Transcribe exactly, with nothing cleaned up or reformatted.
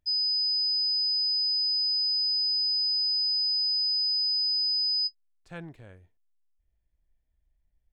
ten K.